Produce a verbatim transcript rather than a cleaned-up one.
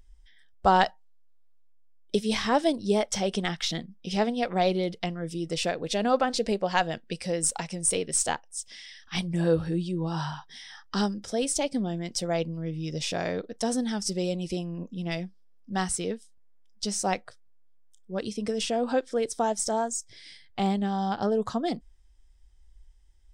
But if you haven't yet taken action, if you haven't yet rated and reviewed the show, which I know a bunch of people haven't because I can see the stats, I know who you are. Um, please take a moment to rate and review the show. It doesn't have to be anything, you know, massive. Just like what you think of the show. Hopefully it's five stars and uh, a little comment.